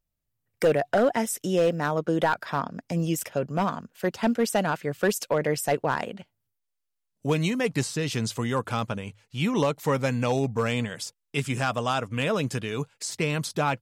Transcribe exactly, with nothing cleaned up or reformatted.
Go to O S E A Malibu dot com and use code MOM for ten percent off your first order site-wide. When you make decisions for your company, you look for the no-brainers. If you have a lot of mailing to do, Stamps dot